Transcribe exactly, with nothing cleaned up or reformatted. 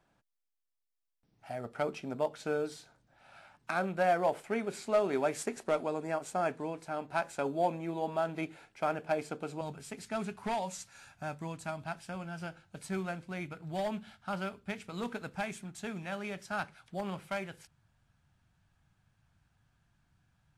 Hare approaching the boxers. And they're off. Three was slowly away. Six broke well on the outside. Broadtown Paxo. One, Newlaw Mandy trying to pace up as well. But six goes across uh, Broadtown Paxo and has a, a two-length lead. But one has a pitch. But look at the pace from two. Nelly Attack. One, I'm afraid, a th